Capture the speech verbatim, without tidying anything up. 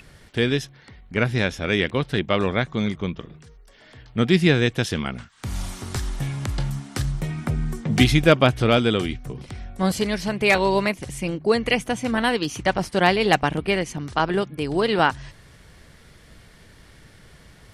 Ustedes, gracias a Saray Acosta y Pablo Rasco en el control. Noticias de esta semana. Visita pastoral del obispo. Monseñor Santiago Gómez se encuentra esta semana de visita pastoral en la parroquia de San Pablo de Huelva.